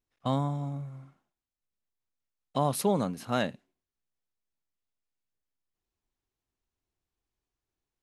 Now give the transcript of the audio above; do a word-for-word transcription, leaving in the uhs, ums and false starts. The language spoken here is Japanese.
ああ、ああ、そうなんです。はい。